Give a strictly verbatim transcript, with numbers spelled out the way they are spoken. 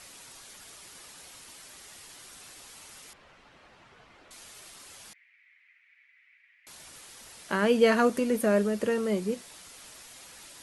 Ah, ¿y ya has utilizado el metro de Medellín?